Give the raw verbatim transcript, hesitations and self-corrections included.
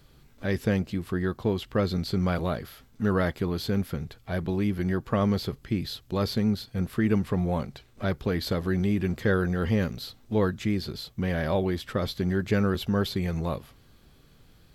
I thank you for your close presence in my life. Miraculous infant, I believe in your promise of peace, blessings, and freedom from want. I place every need and care in your hands. Lord Jesus, may I always trust in your generous mercy and love.